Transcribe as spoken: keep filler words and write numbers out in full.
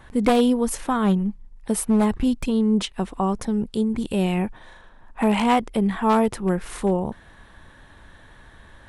The day was fine, a snappy tinge of autumn in the air. Her head and heart were full.